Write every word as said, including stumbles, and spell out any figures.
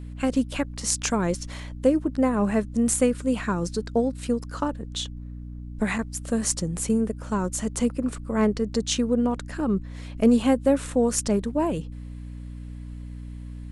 Had he kept his tryst, they would now have been safely housed at Oldfield Cottage. Perhaps Thurston, seeing the clouds, had taken for granted that she would not come, and he had therefore stayed away.